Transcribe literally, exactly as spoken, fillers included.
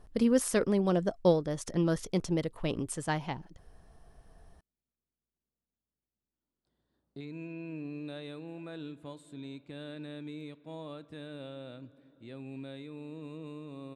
but he was certainly one of the oldest and most intimate acquaintances I had. إن يوم الفصل كان ميقاتا يوم يوم